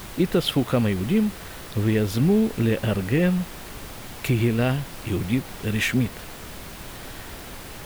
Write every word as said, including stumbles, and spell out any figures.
התאספו כמה יהודים ויזמו לארגן קהילה יהודית רשמית.